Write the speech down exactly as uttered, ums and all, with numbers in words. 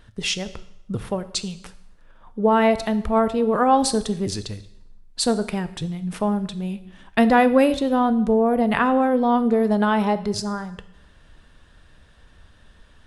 The ship, the fourteenth. Wyatt and party were also to visit it, so the captain informed me, and I waited on board an hour longer than I had designed.